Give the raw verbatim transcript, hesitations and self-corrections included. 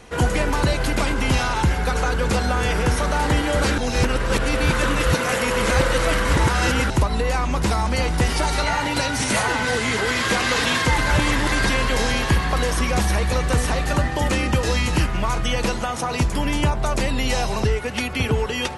ਤੂਗੇ ਮਾਰੇ ਕੀ ਪੈਂਦੀਆਂ ਕਰਦਾ ਜੋ ਗੱਲਾਂ ਇਹ ਸਦਾ ਨਹੀਂ ਉਹਨੇ ਰਤਕੀ ਦੀ ਗੰਦੀ ਕਨਾਡੀ ਦੀ ਹੱਥ ਸੱਚਾਈ ਪੱਲਿਆ ਮਕਾਮ ਇੱਥੇ ਸ਼ਕਲਾਂ ਨਹੀਂ ਲੈਂਦੀਆਂ ਹੋਈ ਹੋਈ ਗੱਲ ਦੀ ਚਕਾਈ ਨੂੰ ਵੀ ਚੇਂਜ ਹੋਈ ਪੱਲੇ ਸੀਗਾ ਸਾਈਕਲ ਤੇ ਸਾਈਕਲ ਤੋਂ ਰੇਂਜ ਹੋਈ ਮਾਰਦੀ ਐ ਗੱਲਾਂ ਸਾਲੀ ਦੁਨੀਆ ਤਾਂ ਵੇਲੀ ਐ ਹੁਣ ਦੇਖ ਜੀਟੀ ਰੋਡ